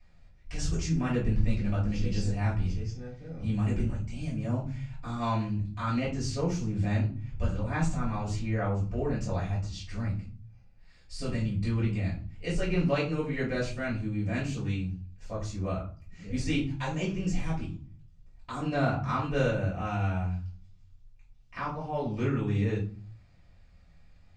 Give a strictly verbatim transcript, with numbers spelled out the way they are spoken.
Guess what you might have been thinking about the nigga that just happened? Chasing that pill. You might have been like, damn, yo, um, I'm at this social event, but the last time I was here, I was bored until I had this drink. So then you do it again. It's like inviting over your best friend who eventually fucks you up. Yeah. You see, I make things happy. I'm the, I'm the, uh, alcohol literally it.